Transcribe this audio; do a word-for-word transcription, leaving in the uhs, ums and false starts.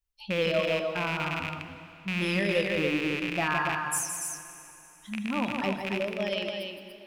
pale um, narrative that, I don't know, I feel like